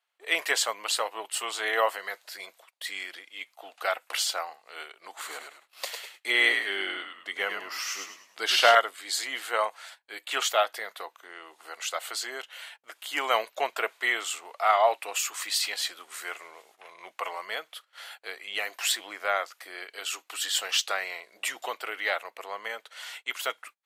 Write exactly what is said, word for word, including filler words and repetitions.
A intenção de Marcelo Rebelo de Sousa é, obviamente, incutir e colocar pressão uh, no governo. É, uh, digamos, deixar visível uh, que ele está atento ao que o governo está a fazer, de que ele é um contrapeso à autossuficiência do governo no Parlamento uh, e à impossibilidade que as oposições têm de o contrariar no Parlamento e, portanto,